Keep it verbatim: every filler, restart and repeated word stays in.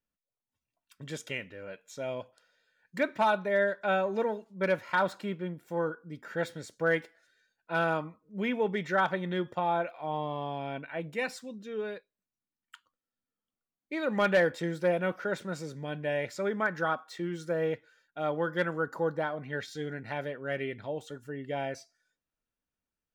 Just can't do it. So, good pod there. A uh, little bit of housekeeping for the Christmas break. Um, we will be dropping a new pod on, I guess we'll do it either Monday or Tuesday. I know Christmas is Monday, so we might drop Tuesday. Uh, we're going to record that one here soon and have it ready and holstered for you guys.